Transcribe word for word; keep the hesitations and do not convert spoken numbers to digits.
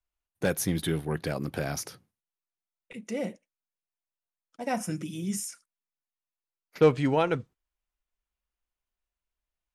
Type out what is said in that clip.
that seems to have worked out in the past. It did. I got some bees. So if you want to